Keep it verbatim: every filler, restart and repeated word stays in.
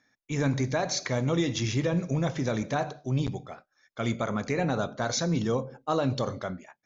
Identitats que no li exigiren una fidelitat unívoca, que li permeteren adaptar-se millor a l'entorn canviant.